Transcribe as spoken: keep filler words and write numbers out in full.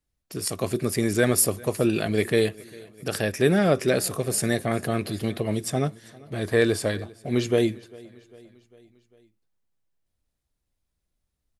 ثقافتنا صيني زي ما الثقافة الأمريكية دخلت لنا، هتلاقي الثقافة الصينية كمان كمان ثلاثمائة أربعمائة سنة بقت هي اللي سايدة ومش بعيد.